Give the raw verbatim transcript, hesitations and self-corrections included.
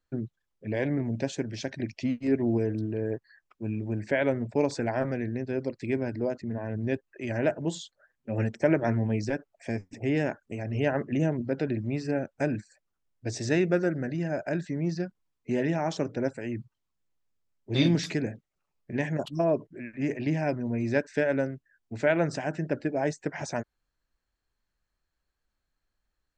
العلم المنتشر بشكل كتير، وال وال- والفعلا فرص العمل اللي انت تقدر تجيبها دلوقتي من على النت. يعني لا بص، لو هنتكلم عن مميزات فهي يعني هي عم- ليها بدل الميزة ألف، بس زي بدل ما ليها ألف ميزة هي ليها عشرة آلاف عيب. ودي اكيد. المشكلة، ان احنا اه لي- ليها مميزات فعلا، وفعلا ساعات انت بتبقى عايز تبحث عن